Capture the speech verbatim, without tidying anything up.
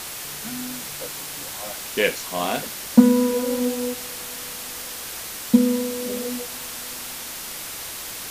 Yeah, it's high.